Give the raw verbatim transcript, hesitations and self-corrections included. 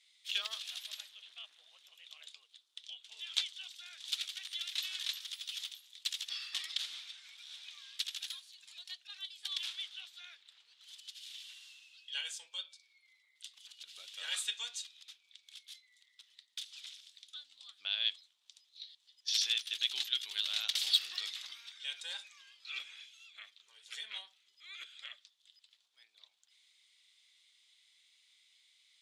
Tiens. Ça ne marche pas pour retourner dans la zone. On se pose. Service en place. Je fais tirer dessus. Balance une grenade paralysante. Service lancé. Il arrête son pote. Il arrête ses potes. Un de moins. Bah ouais. Si c'est des mecs au club, on regarde. Ah, attention au top. Il est à terre. Non mais vraiment.